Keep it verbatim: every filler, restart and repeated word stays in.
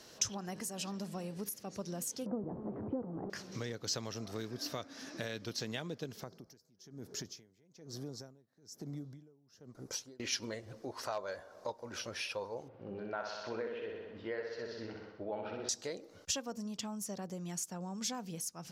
Członek Zarządu Województwa Podlaskiego Jacek Piorunek. My jako samorząd województwa doceniamy ten fakt, uczestniczymy w przedsięwzięciach związanych z tym jubileuszem. Przyjęliśmy uchwałę okolicznościową na stulecie diecezji łomżyńskiej. Przewodniczący Rady Miasta Łomża Wiesław